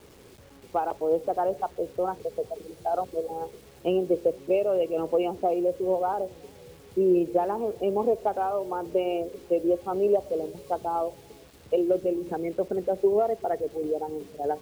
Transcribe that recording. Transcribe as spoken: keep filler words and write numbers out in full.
para poder sacar a esas personas que se comunicaron en el desespero de que no podían salir de sus hogares. Y ya las hemos rescatado más de, de diez familias que le hemos sacado en los deslizamientos frente a sus hogares para que pudieran entrar a la